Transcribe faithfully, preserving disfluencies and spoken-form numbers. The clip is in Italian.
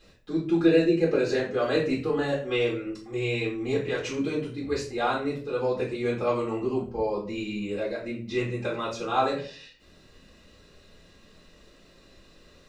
Tu tu credi che per esempio a me Tito m'è m'è mi mi è piaciuto in tutti questi anni, tutte le volte che io entravo in un gruppo di raga di gente internazionale